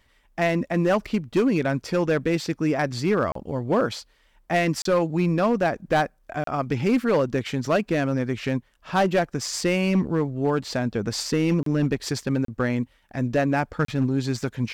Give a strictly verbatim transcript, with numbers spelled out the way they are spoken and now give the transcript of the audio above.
And and they'll keep doing it until they're basically at zero or worse. And so we know that that uh, behavioral addictions like gambling addiction hijack the same reward center, the same limbic system in the brain, and then that person loses the control